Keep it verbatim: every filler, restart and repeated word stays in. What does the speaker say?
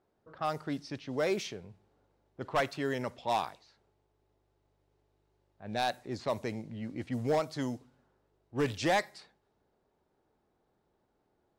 concrete situation, the criterion applies. And that is something you, if you want to reject